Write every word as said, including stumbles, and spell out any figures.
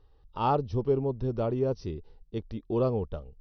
আর ঝোপের মধ্যে দাঁড়িয়ে আছে একটি ওরাংওটাং